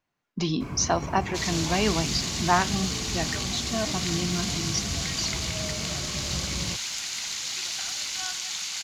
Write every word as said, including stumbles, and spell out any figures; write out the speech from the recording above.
Die South African Railways waren der größte Abnehmer dieses Tickets.